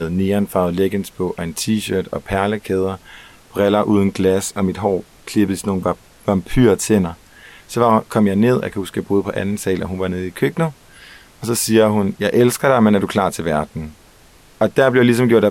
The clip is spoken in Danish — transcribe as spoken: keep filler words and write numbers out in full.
neonfarvede leggings på og en t-shirt og perlekæder, briller uden glas og mit hår klippet i sådan nogle vampyrtænder. Så var, kom jeg ned, jeg kan huske, jeg boede på anden sal, og hun var nede i køkkenet. Og så siger hun, jeg elsker dig, men er du klar til verden? Og der blev ligesom gjort